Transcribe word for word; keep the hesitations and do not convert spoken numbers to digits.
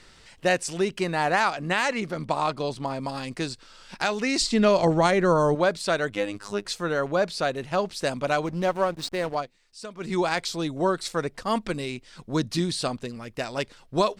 that's leaking that out. And that even boggles my mind, because at least, you know, a writer or a website are getting clicks for their website. It helps them. But I would never understand why somebody who actually works for the company would do something like that. Like, what